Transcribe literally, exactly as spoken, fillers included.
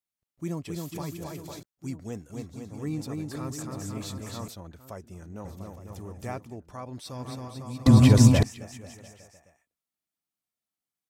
We don't just we don't fight, fight, fight. We win them. Win, win, Marines are the constant our nation counts on to fight the unknown. Through adaptable problem solving, we do just that.